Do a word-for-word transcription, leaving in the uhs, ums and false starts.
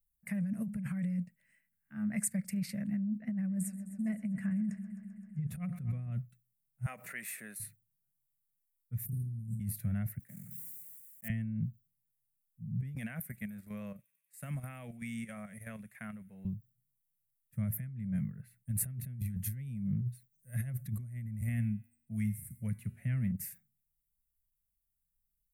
kind of an open-hearted um, expectation, and, and I was met in kind. You talked about how precious the food is to an African, and being an African as well, somehow we are held accountable to our family members, and sometimes your dreams have to go hand in hand with what your parents